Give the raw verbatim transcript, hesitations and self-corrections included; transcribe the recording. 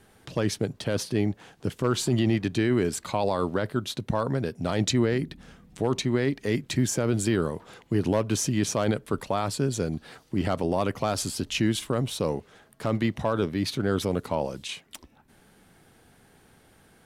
placement testing, the first thing you need to do is call our records department at nine two eight, four two eight, eight two seven zero. We'd love to see you sign up for classes, and we have a lot of classes to choose from, so come be part of Eastern Arizona College.